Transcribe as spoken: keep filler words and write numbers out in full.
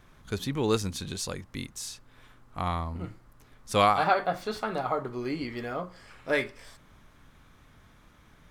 because people listen to just like beats. Um, hmm. So I, I I just find that hard to believe, you know, like